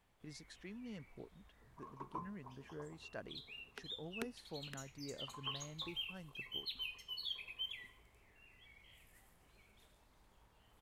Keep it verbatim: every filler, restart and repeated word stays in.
It is extremely important that the beginner in literary study should always form an idea of the man behind the book.